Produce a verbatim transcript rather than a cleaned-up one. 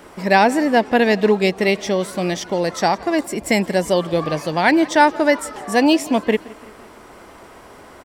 razreda prve, druge i treće osnovne škole Čakovec i Centra za odgoj i obrazovanje Čakovec. Za njih smo pripremili